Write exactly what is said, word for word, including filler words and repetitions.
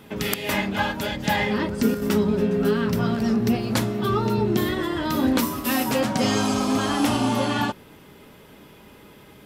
I take on my heart and pain on my own. I get down on my knees.